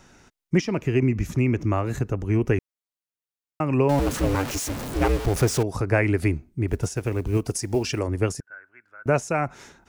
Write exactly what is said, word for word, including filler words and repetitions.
מי שמכירים מבפנים את מערכת הבריאות הישראלית, לא נפלו מהכיסא. גם פרופסור חגי לוין, מבית הספר לבריאות הציבור של האוניברסיטה העברית והדסה,